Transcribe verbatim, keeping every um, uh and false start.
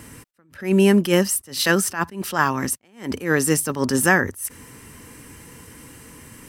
From premium gifts to show-stopping flowers and irresistible desserts,